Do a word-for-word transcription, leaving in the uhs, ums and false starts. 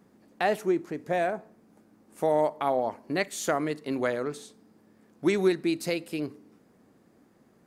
As we prepare for our next summit in Wales, we will be taking